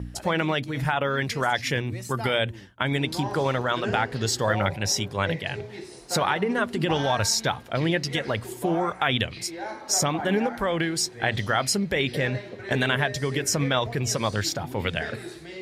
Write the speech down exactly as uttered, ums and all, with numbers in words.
At this point, I'm like, we've had our interaction. We're good. I'm going to keep going around the back of the store. I'm not going to see Glenn again. So I didn't have to get a lot of stuff. I only had to get like four items. Something in the produce, I had to grab some bacon, and then I had to go get some milk and some other stuff over there.